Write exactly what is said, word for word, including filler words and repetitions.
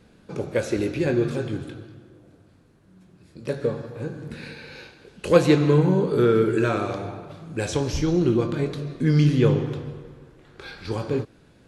pour casser les pieds à un autre adulte. D'accord. Hein? Troisièmement, euh, la, la sanction ne doit pas être humiliante. Je vous rappelle